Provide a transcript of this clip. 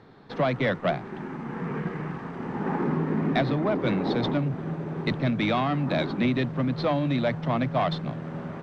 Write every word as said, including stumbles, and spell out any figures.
strike aircraft. As a weapons system, it can be armed as needed from its own electronic arsenal.